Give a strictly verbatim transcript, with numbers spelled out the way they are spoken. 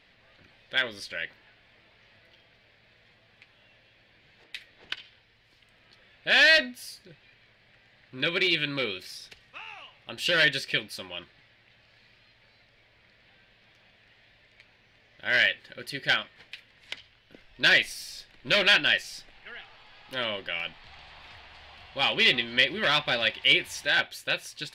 That was a strike. Heads! Nobody even moves. I'm sure I just killed someone. Alright, oh two count. Nice! No, not nice. Oh god. Wow, we didn't even make... We were out by like eight steps. That's just